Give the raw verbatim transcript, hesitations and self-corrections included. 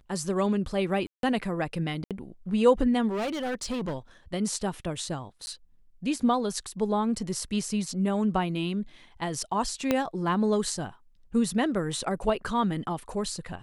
As the Roman playwright Seneca recommended, we opened them right at our table, then stuffed ourselves. These mollusks belong to the species known by name as Ostrea lamellosa, whose members are quite common off Corsica.